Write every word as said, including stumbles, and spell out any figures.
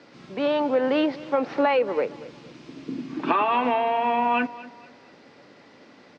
being released from slavery. Come on.